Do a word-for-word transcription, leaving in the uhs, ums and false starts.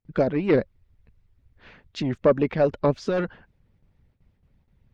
कर रही है। चीफ पब्लिक हेल्थ अफसर